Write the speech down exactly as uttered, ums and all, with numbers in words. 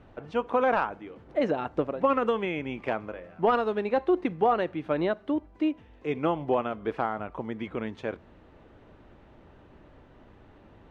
Gioccola Radio. Esatto, Francesco. Buona domenica, Andrea. Buona domenica a tutti, buona Epifania a tutti. E non buona Befana, come dicono in certi